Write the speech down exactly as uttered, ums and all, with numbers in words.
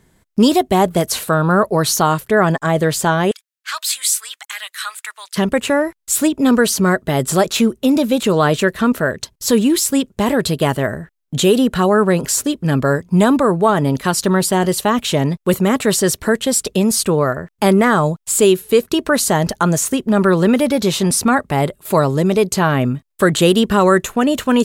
Need a bed that's firmer or softer on either side? Helps you sleep at a comfortable temperature? Sleep Number Smart Beds let you individualize your comfort, so you sleep better together. J D Power ranks Sleep Number number one in customer satisfaction with mattresses purchased in-store. And now, save fifty percent on the Sleep Number Limited Edition Smart Bed for a limited time. For J D Power twenty twenty-three